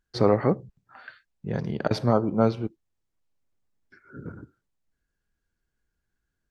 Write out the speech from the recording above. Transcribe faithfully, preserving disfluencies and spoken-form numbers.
صراحة. يعني أسمع ناس